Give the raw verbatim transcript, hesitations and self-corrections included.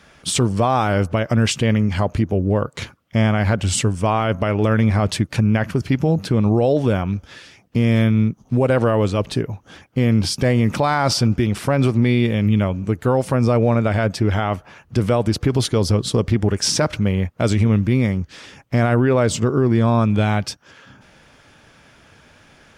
survive by understanding how people work. And I had to survive by learning how to connect with people, to enroll them in whatever I was up to, in staying in class and being friends with me. And, you know, the girlfriends I wanted, I had to have developed these people skills so, so that people would accept me as a human being. And I realized early on that